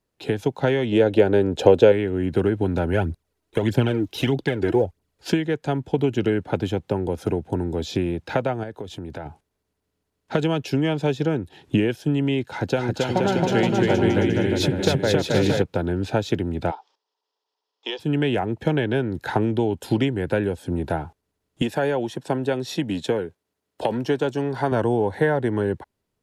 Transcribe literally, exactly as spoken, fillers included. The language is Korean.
계속하여 이야기하는 저자의 의도를 본다면 여기서는 기록된 대로 슬개탄 포도주를 받으셨던 것으로 보는 것이 타당할 것입니다. 하지만 중요한 사실은 예수님이 가장 천한 죄인을 십자가에 달리셨다는 사실입니다. 예수님의 양편에는 강도 둘이 매달렸습니다. 이사야 오십삼 장 십이 절 범죄자 중 하나로 헤아림을